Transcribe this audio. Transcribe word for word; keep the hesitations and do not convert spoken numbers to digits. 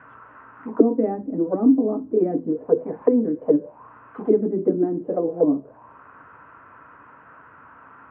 Go back and rumple up the edges with your fingertips to give it a dimensional look.